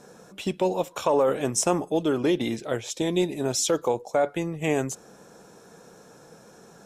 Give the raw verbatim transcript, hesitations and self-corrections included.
People of color and some older ladies are standing in a circle clapping hands.